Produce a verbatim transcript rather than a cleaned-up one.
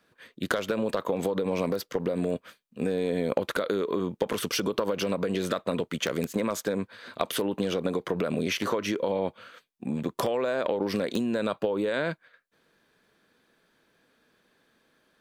i każdemu taką wodę można bez problemu yy, odka- yy, po prostu przygotować, że ona będzie zdatna do picia, więc nie ma z tym absolutnie żadnego problemu. Jeśli chodzi o kolę, o różne inne napoje,